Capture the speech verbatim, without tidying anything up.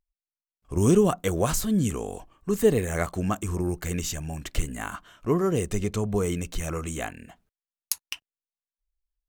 Rũĩ rwa Ewaso Nyiro rũthereraga kuma ihũrũrũka-inĩ cia Mount Kenya rũrorete gĩtomboya-inĩ kĩa Lolioan.